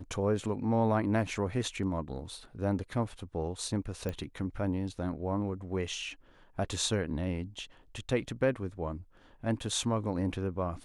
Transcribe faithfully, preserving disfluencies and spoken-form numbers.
The toys looked more like natural history models than the comfortable, sympathetic companions that one would wish, at a certain age, to take to bed with one, and to smuggle into the bath